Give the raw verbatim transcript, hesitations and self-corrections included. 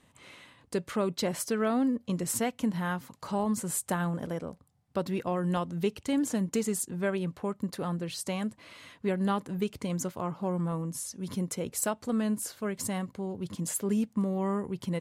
The progesterone in the second half calms us down a little. But we are not victims, and this is very important to understand. We are not victims of our hormones. We can take supplements, for example. We can sleep more. We can